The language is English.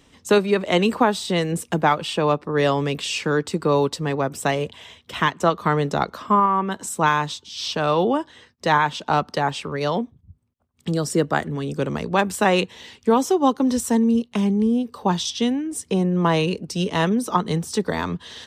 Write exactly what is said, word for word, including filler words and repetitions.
So if you have any questions about Show Up Real, make sure to go to my website, katdelcarmen.com slash show dash up dash real. And you'll see a button when you go to my website. You're also welcome to send me any questions in my D Ms on Instagram.